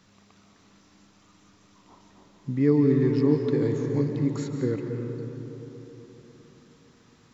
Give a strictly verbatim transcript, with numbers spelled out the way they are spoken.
белый или желтый айфон икс эр